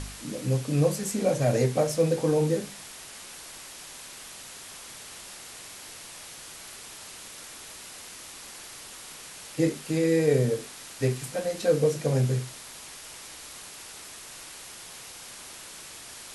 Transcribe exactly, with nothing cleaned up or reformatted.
No, no- no sé si las arepas son de Colombia. ¿Qué, qué- de qué están hechas básicamente?